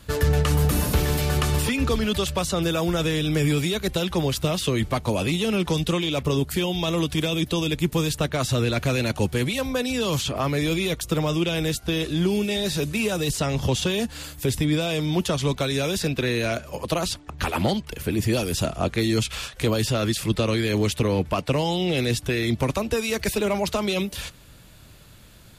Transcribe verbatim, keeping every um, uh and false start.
Cinco minutos pasan de la una del mediodía. ¿Qué tal? ¿Cómo estás? Soy Paco Vadillo, en el control y la producción, Manolo Tirado y todo el equipo de esta casa de la cadena COPE. Bienvenidos a Mediodía Extremadura en este lunes, día de San José, festividad en muchas localidades, entre otras Calamonte. Felicidades a aquellos que vais a disfrutar hoy de vuestro patrón en este importante día que celebramos también